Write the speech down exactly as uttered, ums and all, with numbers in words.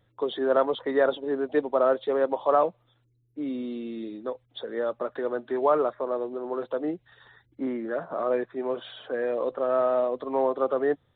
consideramos que ya era suficiente tiempo para ver si había mejorado y no, sería prácticamente igual la zona donde me molesta a mí y nada, ahora hicimos eh, otra otro nuevo tratamiento